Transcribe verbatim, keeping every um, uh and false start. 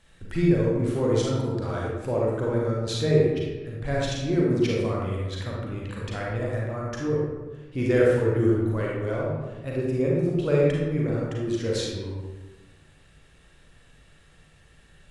Pino, before his uncle died, thought of going on the stage, and passed a year with Giovanni in his company in Catania and on tour. He therefore knew him quite well, and at the end of the play took me round to his dressing room.